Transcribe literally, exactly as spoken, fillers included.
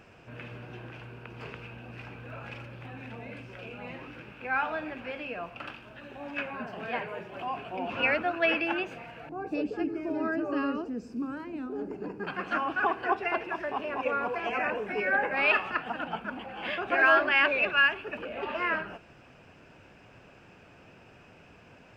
You're all in the video. Yes. Oh, here are the ladies. Take the cores out. To smile. Right? They're all laughing about it. Yeah.